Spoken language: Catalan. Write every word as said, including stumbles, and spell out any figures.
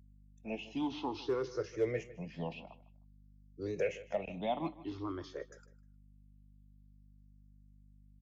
L'estiu sol ser l'estació més plujosa, mentre que l'hivern és la més seca.